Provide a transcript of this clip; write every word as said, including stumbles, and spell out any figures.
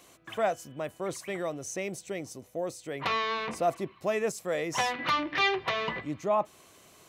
frets with my first finger on the same string, so fourth string. So after you play this phrase, you drop